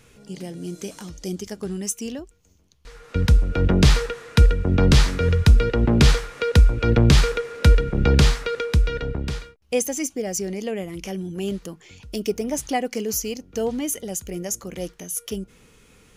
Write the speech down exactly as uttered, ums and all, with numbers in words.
y realmente auténtica con un estilo? Estas inspiraciones lograrán que al momento en que tengas claro qué lucir, tomes las prendas correctas, que